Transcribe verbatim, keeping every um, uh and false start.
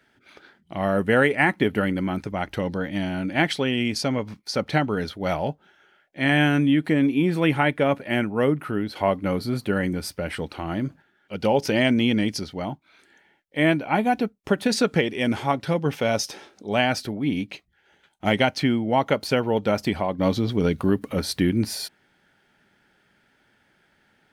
are very active during the month of October and actually some of September as well. And you can easily hike up and road cruise hognoses during this special time, adults and neonates as well. And I got to participate in Hogtoberfest last week. I got to walk up several dusty hognoses with a group of students.